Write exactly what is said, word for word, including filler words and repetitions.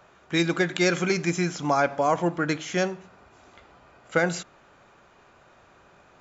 Please look at carefully. This is my powerful prediction. Friends,